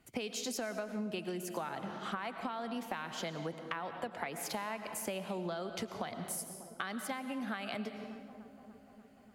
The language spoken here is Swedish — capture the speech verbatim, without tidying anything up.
Paige DeSorbo from Giggly Squad. High quality fashion without the price tag. Say hello to Quince. I'm snagging high-end...